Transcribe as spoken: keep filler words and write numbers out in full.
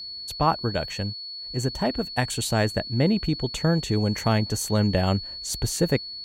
Spot reduction is a type of exercise that many people turn to when trying to slim down specific